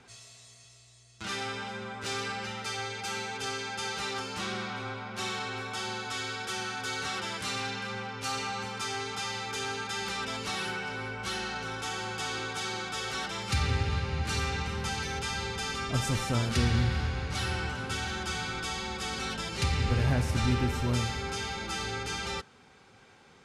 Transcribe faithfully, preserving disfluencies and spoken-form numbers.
I'm so sorry, baby, but it has to be this way.